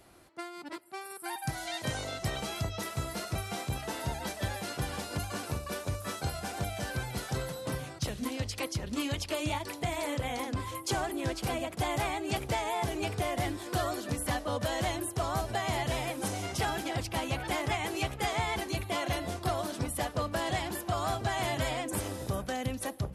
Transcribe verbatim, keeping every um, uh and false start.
Чорні очка, чорні очка, як терен, чорні очка, як терен, як терен, як терен, коли ж ми ся поберем, споберем. Чорні очка, як терен, як терен, як терен, коли ж ми ся поберем, споберем. Поберемся,